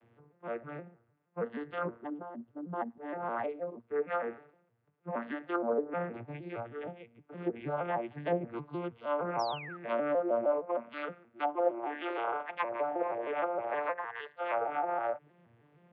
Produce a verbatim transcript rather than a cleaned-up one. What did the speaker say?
What you do for months and months and I don't know. What you do with me, your life ain't so good or wrong.